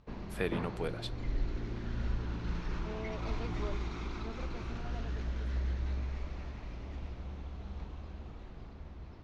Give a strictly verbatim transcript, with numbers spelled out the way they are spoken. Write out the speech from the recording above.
hacer y no puedas? Eh, el béisbol. Yo creo que es uno de los